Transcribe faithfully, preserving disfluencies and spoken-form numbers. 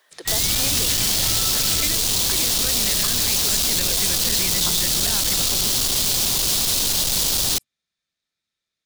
The best candy.